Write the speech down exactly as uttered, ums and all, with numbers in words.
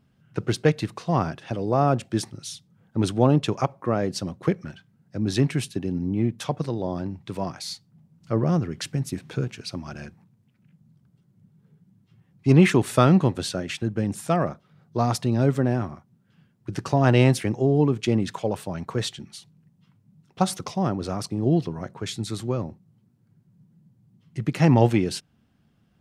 The prospective client had a large business and was wanting to upgrade some equipment and was interested in a new top-of-the-line device, a rather expensive purchase, I might add. The initial phone conversation had been thorough, lasting over an hour, with the client answering all of Jenny's qualifying questions. Plus the client was asking all the right questions as well. It became obvious